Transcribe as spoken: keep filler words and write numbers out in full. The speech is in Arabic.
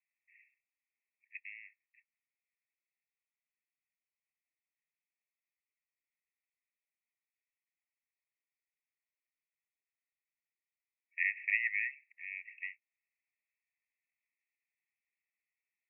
تقريبا